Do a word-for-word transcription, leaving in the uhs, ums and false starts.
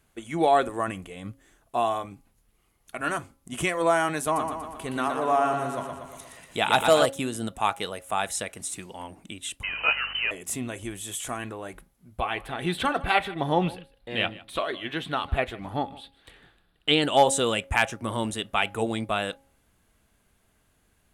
but you are the running game. Um, I don't know. You can't rely on his arm. Cannot rely on his arm. Yeah, yeah I felt I, like he was in the pocket like five seconds too long each. It seemed like he was just trying to like buy time. He was trying to Patrick Mahomes it. And yeah. Sorry, you're just not Patrick Mahomes. And also like Patrick Mahomes it by going by